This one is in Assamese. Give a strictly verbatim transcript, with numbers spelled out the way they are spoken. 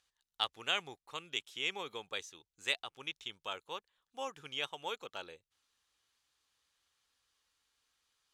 আপোনাৰ মুখখন দেখিয়েই মই গম পাইছোঁ যে আপুনি থীম পাৰ্কত বৰ ধুনীয়া সময় কটালে